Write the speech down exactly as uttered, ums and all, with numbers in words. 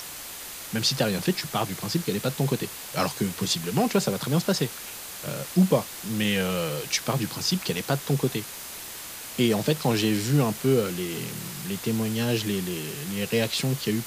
Même si t'as rien fait, tu pars du principe qu'elle est pas de ton côté. Alors que possiblement, tu vois, ça va très bien se passer. Euh, ou pas. Mais euh, tu pars du principe qu'elle est pas de ton côté. Et en fait, quand j'ai vu un peu les, les témoignages, les, les, les réactions qu'il y a eu